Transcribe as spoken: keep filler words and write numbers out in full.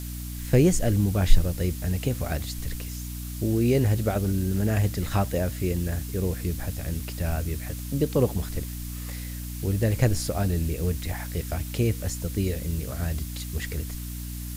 فيسأل مباشرة طيب أنا كيف أعالج التركيز، وينهج بعض المناهج الخاطئة في أنه يروح يبحث عن كتاب، يبحث بطرق مختلفة. ولذلك هذا السؤال اللي أوجه حقيقة، كيف أستطيع أني أعالج مشكلة